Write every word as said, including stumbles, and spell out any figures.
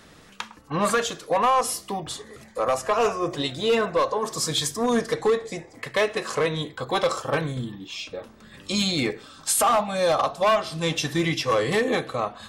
Ну, значит, у нас тут рассказывают легенду о том, что существует какое-то, какое-то, храни... какое-то хранилище. И самые отважные четыре человека